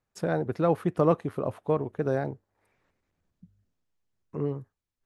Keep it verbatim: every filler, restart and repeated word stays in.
يعني بتلاقوا في تلاقي في الافكار وكده يعني. مم.